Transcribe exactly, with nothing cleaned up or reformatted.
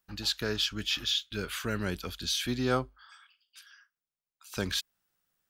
in this case, which is the frame rate of this video. Thanks.